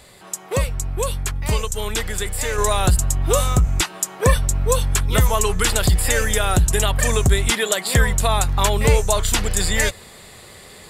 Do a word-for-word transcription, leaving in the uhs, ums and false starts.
Hey, pull up on niggas, they terrorized. Left my little bitch, now she teary-eyed. Then I pull up and eat it like cherry pie. I don't know about you, but this year